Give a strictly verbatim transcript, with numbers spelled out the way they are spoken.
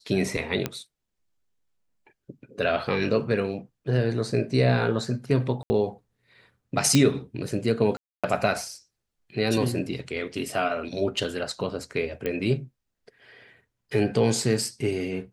quince años trabajando, pero ¿sabes? Lo sentía, lo sentía un poco vacío, me sentía como capataz. Ya no Sí, sentía que utilizaba muchas de las cosas que aprendí. Entonces, eh,